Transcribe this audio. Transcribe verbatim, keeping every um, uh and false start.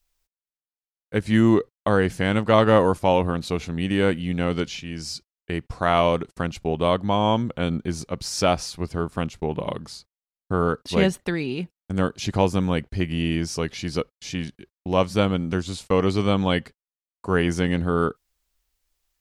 if you are a fan of Gaga or follow her on social media, you know that she's a proud French Bulldog mom and is obsessed with her French Bulldogs. Her She like, has three. And they're, she calls them like piggies. Like she's a, she loves them, and there's just photos of them like grazing in her